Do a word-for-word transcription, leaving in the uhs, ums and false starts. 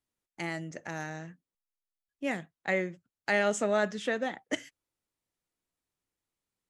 And uh, yeah, I I also wanted to share that.